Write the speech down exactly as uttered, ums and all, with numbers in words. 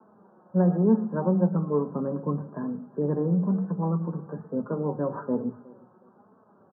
La guia es troba en desenvolupament constant i agraïm qualsevol aportació que vulgueu fer-hi.